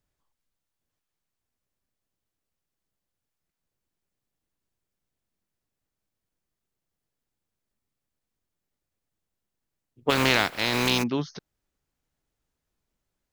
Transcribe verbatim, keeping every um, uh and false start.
Pues mira, en mi industria